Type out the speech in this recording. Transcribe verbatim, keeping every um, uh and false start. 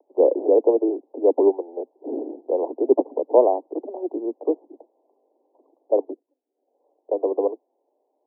jarak ke tiga puluh menit dan waktu itu pas buat sholat itu nah itu terus dan, dan teman-teman